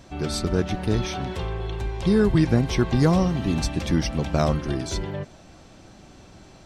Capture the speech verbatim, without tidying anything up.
of education. Here we venture beyond institutional boundaries